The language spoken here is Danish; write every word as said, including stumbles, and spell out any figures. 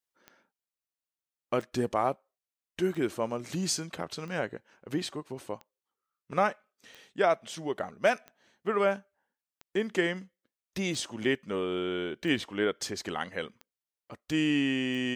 Og det er bare dykket for mig lige siden Captain America. Jeg ved sgu ikke hvorfor. Men nej, jeg er den sure gamle mand. Ved du hvad? Endgame, det er sgu lidt noget, det er sgu lidt at tæske langhalm. Og det,